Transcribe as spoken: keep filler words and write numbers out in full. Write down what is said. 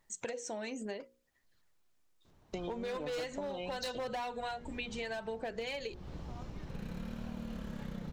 expressões, né? Sim, o meu mesmo, exatamente. Quando eu vou dar alguma comidinha na boca dele...